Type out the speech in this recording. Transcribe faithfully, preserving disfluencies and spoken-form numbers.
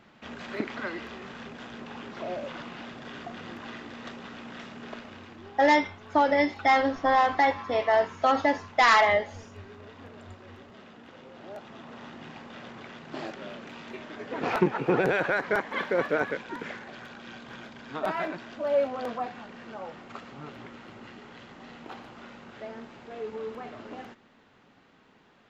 Melatonin levels are affected by social status. Dance play with wet snow. Dance play with wet snow.